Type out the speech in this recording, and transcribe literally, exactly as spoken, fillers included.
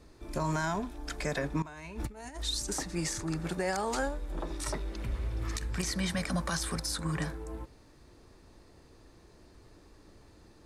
Ele não, porque era mãe, mas se se visse livre dela... Por isso mesmo é que é uma password segura.